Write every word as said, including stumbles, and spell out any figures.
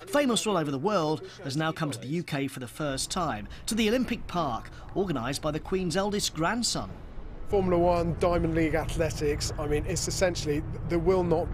Famous all over the world, has now come to the U K for the first time, to the Olympic Park, organised by the Queen's eldest grandson. Formula One, Diamond League Athletics, I mean, it's essentially, there will not